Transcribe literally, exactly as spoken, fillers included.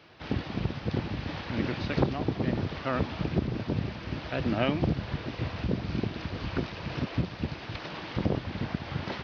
A good six knots in current, heading home.